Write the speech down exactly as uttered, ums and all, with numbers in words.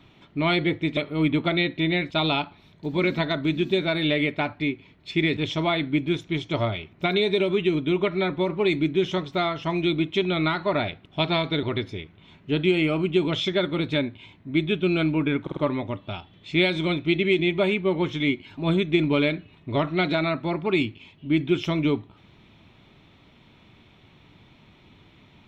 নয় ব্যক্তি ওই দোকানে টিনের চালা উপরে থাকা বিদ্যুতের তারে লেগে তারটি ছিঁড়ে সবাই বিদ্যুৎস্পৃষ্ট হয়। স্থানীয়দের অভিযোগ, দুর্ঘটনার পরপরই বিদ্যুৎ সংস্থা সংযোগ বিচ্ছিন্ন না করায় হতাহতের ঘটেছে। যদিও এই অভিযোগ অস্বীকার করেছেন বিদ্যুৎ উন্নয়ন বোর্ডের কর্মকর্তা। সিরাজগঞ্জ পিডিবি নির্বাহী প্রকৌশলী মহিউদ্দিন বলেন, ঘটনা জানার পরপরই বিদ্যুৎ সংযোগ